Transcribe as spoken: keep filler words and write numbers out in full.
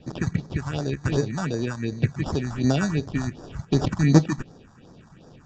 tu publieras les événements, d'ailleurs, les plus celles images, et tu exprimes beaucoup